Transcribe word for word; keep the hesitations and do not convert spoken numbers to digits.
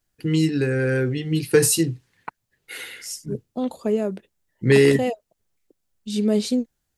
mille, euh, huit mille facile. C'est incroyable. Mais Après, j'imagine.